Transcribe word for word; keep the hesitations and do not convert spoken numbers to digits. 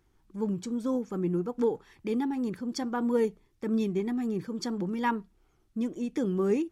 vùng Trung Du và miền núi Bắc Bộ đến năm hai nghìn không trăm ba mươi, tầm nhìn đến năm hai nghìn không trăm bốn mươi lăm. Những ý tưởng mới